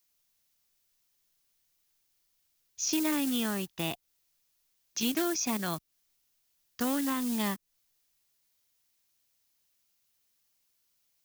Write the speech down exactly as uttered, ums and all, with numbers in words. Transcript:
市内において自動車の盗難が